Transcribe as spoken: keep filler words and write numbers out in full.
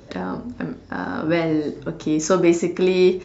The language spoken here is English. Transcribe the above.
um uh well okay so basically